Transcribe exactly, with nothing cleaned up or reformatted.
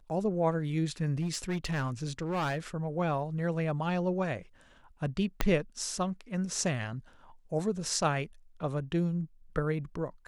All the water used in these three towns is derived from a well nearly a mile away, a deep pit sunk in the sand over the site of a dune-buried brook.